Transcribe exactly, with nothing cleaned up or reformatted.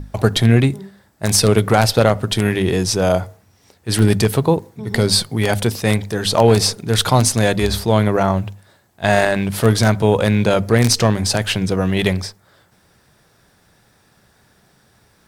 opportunity. Mm-hmm. And so to grasp that opportunity is uh, is really difficult mm-hmm. because we have to think there's always, there's constantly ideas flowing around. And for example, in the brainstorming sections of our meetings,